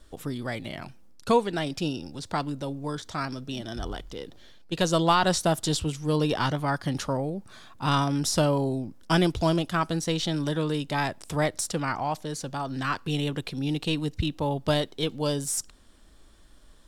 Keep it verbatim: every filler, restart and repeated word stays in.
for you right now. COVID nineteen was probably the worst time of being unelected because a lot of stuff just was really out of our control. Um, so unemployment compensation, literally got threats to my office about not being able to communicate with people, but it was